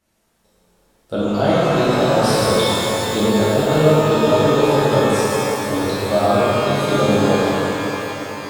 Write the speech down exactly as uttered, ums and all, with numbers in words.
Wenn ein Fehler ausfällt, bringt der andere mit doppelter Frequenz eine Frage nach den Fehlerbeweisen.